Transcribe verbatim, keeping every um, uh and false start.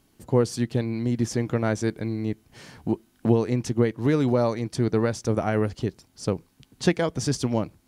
Of course, you can MIDI synchronize it, and it w will integrate really well into the rest of the I R A kit. So check out the System one.